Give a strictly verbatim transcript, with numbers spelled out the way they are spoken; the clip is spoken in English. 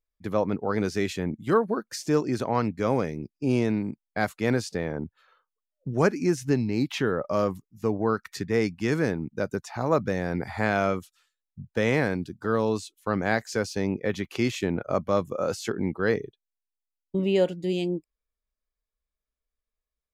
development organization, your work still is ongoing in Afghanistan. What is the nature of the work today, given that the Taliban have banned girls from accessing education above a certain grade? We are doing